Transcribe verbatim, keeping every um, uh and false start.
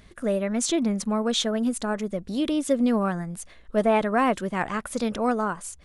Later, Mister Dinsmore was showing his daughter the beauties of New Orleans, where they had arrived without accident or loss.